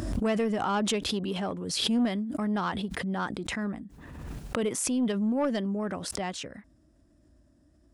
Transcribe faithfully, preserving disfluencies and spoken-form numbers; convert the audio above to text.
Whether the object he beheld was human or not he could not determine, but it seemed of more than mortal stature.